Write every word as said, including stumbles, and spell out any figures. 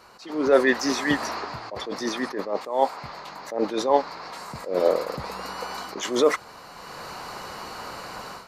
Si vous avez dix-huit, entre dix-huit et vingt ans, vingt-deux ans, euh, je vous offre